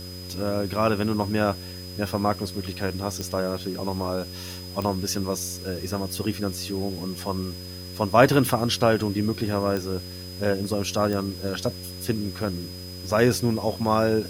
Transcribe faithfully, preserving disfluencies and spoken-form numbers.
äh, gerade wenn du noch mehr, mehr Vermarktungsmöglichkeiten hast, ist da ja natürlich auch nochmal auch noch ein bisschen was, äh, ich sag mal, zur Refinanzierung und von, von weiteren Veranstaltungen, die möglicherweise äh, in so einem Stadion äh, stattfinden können. Sei es nun auch mal